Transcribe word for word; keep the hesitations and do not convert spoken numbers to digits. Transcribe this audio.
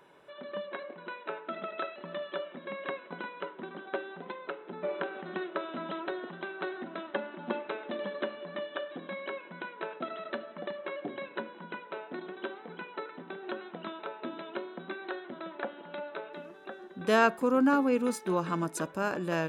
د کورونا وایروس دوهمه څپه له